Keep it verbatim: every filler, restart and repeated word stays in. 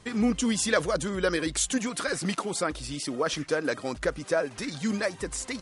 Muntu, ici la voix de l'Amérique. Studio treize, micro cinq, ici c'est Washington, la grande capitale des United States.